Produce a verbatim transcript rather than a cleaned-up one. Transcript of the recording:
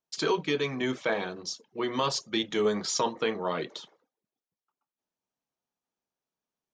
Still getting new fans, we must be doing something right.